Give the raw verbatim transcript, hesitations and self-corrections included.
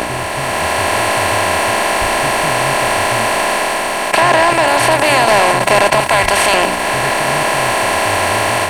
Caramba, eu não sabia não, que era tão perto assim.